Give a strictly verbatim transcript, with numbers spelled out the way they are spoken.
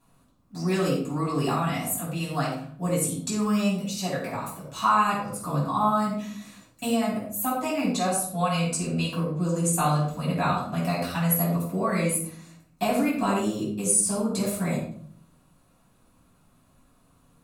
really brutally honest of being like, what is he doing? Shit, or get off the pot. What's going on? And something I just wanted to make a really solid point about, like I kind of said before, is everybody is so different.